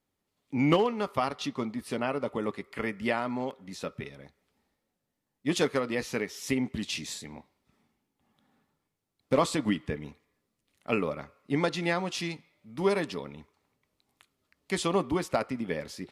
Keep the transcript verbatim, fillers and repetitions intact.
non farci condizionare da quello che crediamo di sapere. Io cercherò di essere semplicissimo, però seguitemi. Allora, immaginiamoci due regioni, che sono due stati diversi.